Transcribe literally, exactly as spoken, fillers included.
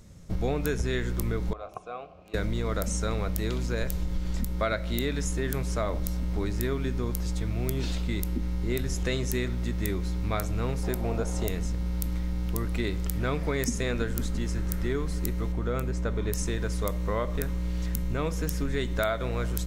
O bom desejo do meu coração e a minha oração a Deus é para que eles sejam salvos, pois eu lhe dou testemunho de que eles têm zelo de Deus, mas não segundo a ciência. Porque, não conhecendo a justiça de Deus e procurando estabelecer a sua própria, não se sujeitaram à justiça